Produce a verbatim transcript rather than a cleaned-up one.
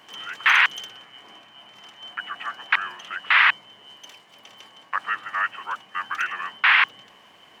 Victor Tango three oh six. Active denied to number eleven.